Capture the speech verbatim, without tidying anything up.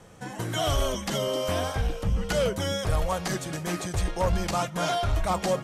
No, no. They want me to make you for me, bad man.